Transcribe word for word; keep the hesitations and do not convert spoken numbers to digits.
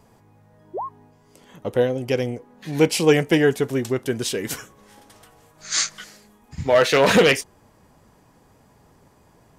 Apparently getting literally and figuratively whipped into shape. Marshall makes